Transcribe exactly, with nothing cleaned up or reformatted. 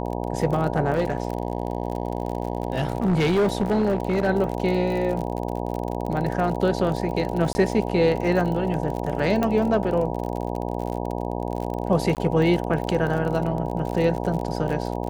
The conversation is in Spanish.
que se llamaba Talaveras. Y ellos supongo que eran los que manejaban todo eso, así que no sé si es que eran dueños del terreno, qué onda, pero o si es que podía ir cualquiera, la verdad no, no estoy al tanto sobre eso.